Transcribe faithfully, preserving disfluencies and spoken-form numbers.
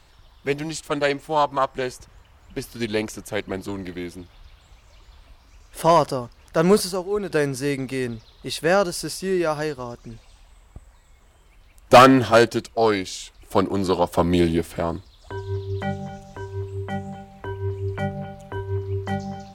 Wenn du nicht von deinem Vorhaben ablässt, bist du die längste Zeit mein Sohn gewesen. Vater, dann muss es auch ohne deinen Segen gehen. Ich werde Cecilia heiraten. Dann haltet euch von unserer Familie fern.